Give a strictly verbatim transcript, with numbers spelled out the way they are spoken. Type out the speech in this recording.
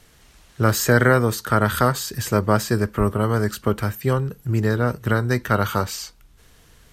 La Serra dos Carajás es la base del programa de explotación minera Grande Carajás.